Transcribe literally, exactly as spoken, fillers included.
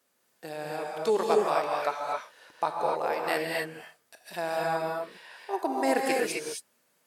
ö, turvapaikka, pakolainen. Ö, onko merkitystä